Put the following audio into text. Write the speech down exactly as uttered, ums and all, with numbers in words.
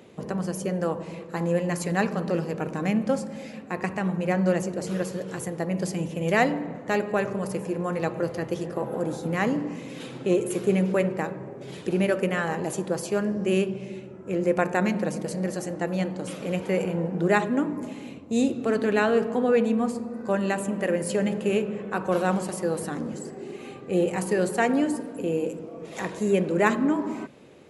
Lo estamos haciendo a nivel nacional con todos los departamentos. Acá estamos mirando la situación de los asentamientos en general, tal cual como se firmó en el acuerdo estratégico original. Eh, se tiene en cuenta, primero que nada, la situación del departamento, la situación de los asentamientos en, este, en Durazno, y por otro lado es cómo venimos con las intervenciones que acordamos hace dos años. Eh, hace dos años, eh, aquí en Durazno,